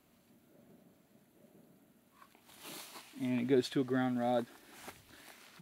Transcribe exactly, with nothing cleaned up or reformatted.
and it goes to a ground rod.